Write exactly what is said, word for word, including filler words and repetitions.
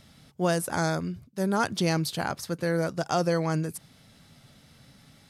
was um, they're not jam straps, but they're the, the other one that's